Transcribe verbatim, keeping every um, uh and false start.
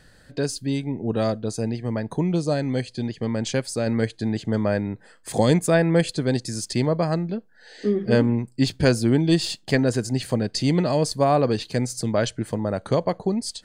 deswegen oder dass er nicht mehr mein Kunde sein möchte, nicht mehr mein Chef sein möchte, nicht mehr mein Freund sein möchte, wenn ich dieses Thema behandle. Mhm. Ähm, ich persönlich kenne das jetzt nicht von der Themenauswahl, aber ich kenne es zum Beispiel von meiner Körperkunst.